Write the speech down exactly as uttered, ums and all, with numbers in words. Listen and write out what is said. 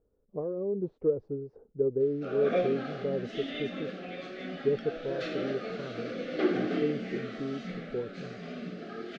Our own distresses, though they were occasioned by the fictitious reciprocity of commerce, increased in due proportion.